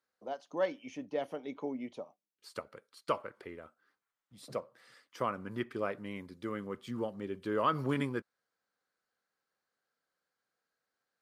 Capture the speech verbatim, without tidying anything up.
That's great. You should definitely call Utah. Stop it. Stop it, Peter. You stop trying to manipulate me into doing what you want me to do. I'm winning the